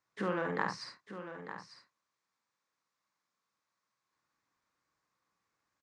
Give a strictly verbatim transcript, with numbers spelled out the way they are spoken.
rol oynar. Rol oynar.